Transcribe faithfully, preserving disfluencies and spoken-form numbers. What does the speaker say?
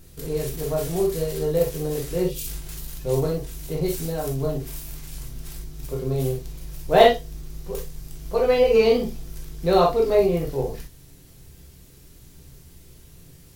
Er was moeite, dan legde men een fles, zo went, de hit me and went. Put them in. Well, put, put them in again. No, I put mine in first.